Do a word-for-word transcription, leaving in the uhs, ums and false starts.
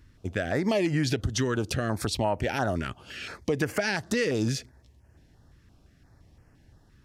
like that. He might have used a pejorative term for small people. I don't know. But the fact is,